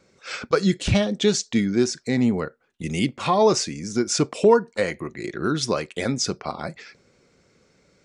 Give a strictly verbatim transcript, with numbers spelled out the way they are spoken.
But you can't just do this anywhere. You need policies that support aggregators like NSAPI